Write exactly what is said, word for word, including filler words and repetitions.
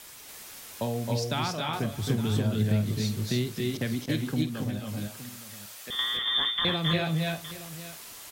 Og vi starter den personlighed her i enkelt. Det kan vi ikke komme ud af. Eller her, her.